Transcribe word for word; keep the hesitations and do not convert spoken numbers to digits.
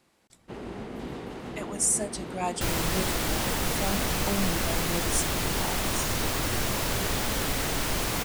It was such a gradual movement, done only by noticing the pause.